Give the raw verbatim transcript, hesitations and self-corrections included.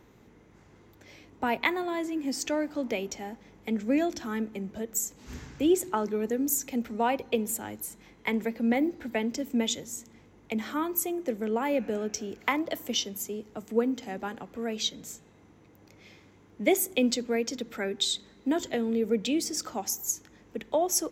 By analyzing historical data and real-time inputs, these algorithms can provide insights and recommend preventive measures, enhancing the reliability and efficiency of wind turbine operations. This integrated approach not only reduces costs, but also